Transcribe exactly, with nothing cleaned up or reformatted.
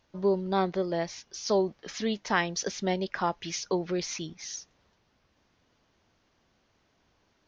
The album nonetheless sold three times as many copies overseas.